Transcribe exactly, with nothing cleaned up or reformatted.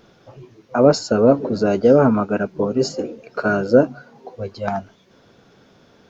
abasaba kuzajya bahamagara polisi ikaza kubajyana